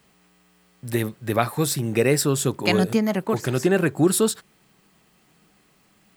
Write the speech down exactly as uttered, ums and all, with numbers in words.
de, de bajos ingresos o que no tiene recursos. O que no tiene recursos.